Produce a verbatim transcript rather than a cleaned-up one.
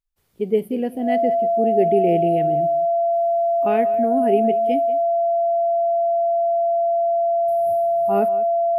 ये देसी लहसुन है तो इसकी पूरी गड्डी ले ली है मैंने। आठ नौ हरी मिर्चें, हाफ